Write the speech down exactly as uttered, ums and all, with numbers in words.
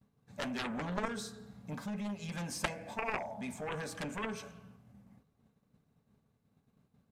and their rulers, including even Saint Paul before his conversion.